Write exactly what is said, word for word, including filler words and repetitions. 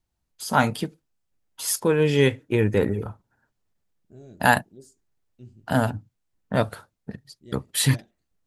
Sanki psikoloji irdeliyor. Hmm. Yani Mes- evet. Yok. Ya, Yok bir şey. ya